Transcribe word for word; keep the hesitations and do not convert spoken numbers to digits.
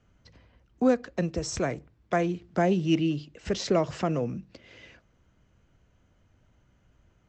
ook in te sluit by, by hierdie verslag van hom.